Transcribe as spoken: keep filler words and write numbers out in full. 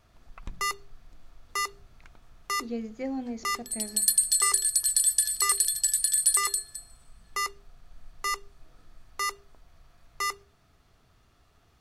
Я сделана из протезов.